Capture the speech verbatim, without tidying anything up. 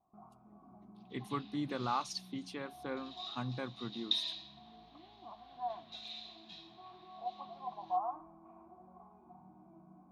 It would be the last feature film Hunter produced.